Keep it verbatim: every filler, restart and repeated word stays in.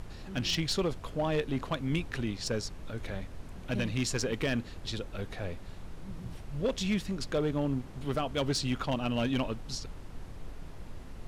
Mm-hmm. And she sort of quietly, quite meekly says, okay. And yeah. then he says it again, and she's like, okay. What do you think's going on without, obviously you can't analyse, you're not a